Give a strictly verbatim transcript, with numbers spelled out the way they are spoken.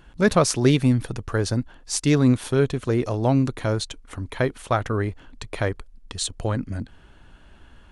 Let us leave him for the present, stealing furtively along the coast from Cape Flattery to Cape Disappointment.